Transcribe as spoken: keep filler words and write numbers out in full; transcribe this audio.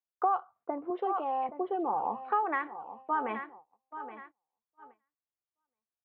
ก็เป็นผู้ช่วยแกผู้ช่วยหมอเข้านะว่าไหมว่าไหม